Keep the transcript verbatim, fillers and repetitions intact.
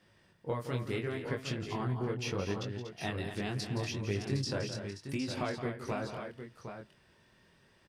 Offering data encryption, on-board shortage, and advanced motion-based insights, these hybrid cloud